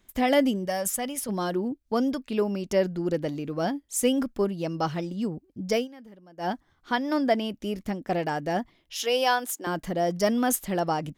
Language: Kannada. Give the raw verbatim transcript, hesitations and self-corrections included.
ಸ್ಥಳದಿಂದ ಸರಿಸುಮಾರು ಒಂದು ಕಿಲೋಮೀಟರ್ ದೂರದಲ್ಲಿರುವ ಸಿಂಘ್‌ಪುರ್ ಎಂಬ ಹಳ್ಳಿಯು ಜೈನಧರ್ಮದ ಹನ್ನೊಂದನೇ ತೀರ್ಥಂಕರರಾದ ಶ್ರೇಯಾಂಸ್‌ನಾಥರ ಜನ್ಮಸ್ಥಳವಾಗಿತ್ತು.